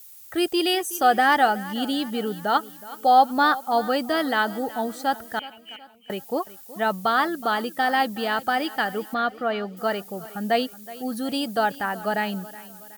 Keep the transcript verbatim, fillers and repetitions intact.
कृतिले सदा र गिरी विरुद्ध पबमा अवैध लागुऔषध गरेको र बालबालिकालाई व्यापारीका रूपमा प्रयोग गरेको भन्दै उजुरी दर्ता गराइन्।